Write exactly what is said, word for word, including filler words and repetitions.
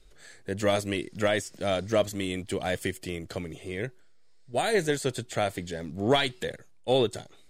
that drives me drives uh, drops me into I fifteen coming here. Why is there such a traffic jam right there all the time?